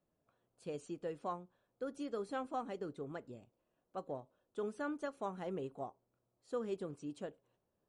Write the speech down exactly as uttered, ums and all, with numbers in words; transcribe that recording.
斜視對方，都知道雙方喺度做乜嘢，不過重心則放喺美國。蘇起仲指出，